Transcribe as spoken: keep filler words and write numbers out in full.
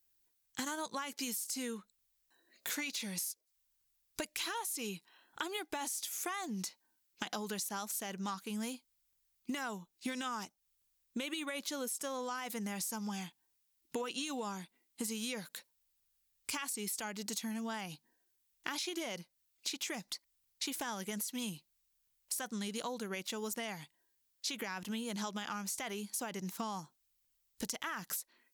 And I don't like these two creatures. But Cassie, I'm your best friend, my older self said mockingly. No, you're not. Maybe Rachel is still alive in there somewhere. But what you are is a yerk. Cassie started to turn away. As she did, she tripped. She fell against me. Suddenly, the older Rachel was there. She grabbed me and held my arm steady so I didn't fall. But to Axe,